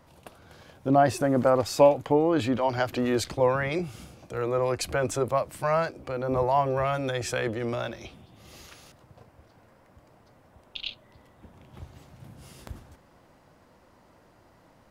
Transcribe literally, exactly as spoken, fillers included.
The nice thing about a salt pool is you don't have to use chlorine. They're a little expensive up front, but in the long run, they save you money.